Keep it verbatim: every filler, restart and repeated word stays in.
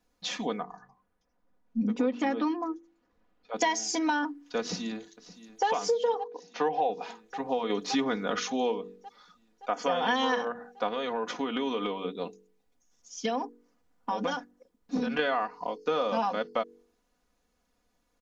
去过哪儿啊？你就是加东吗？加西吗？加西，加西就之后吧，之后有机会你再说吧。打算一会儿，打算一会儿出去溜达溜达去了。行，好的，先这样，好的，拜拜。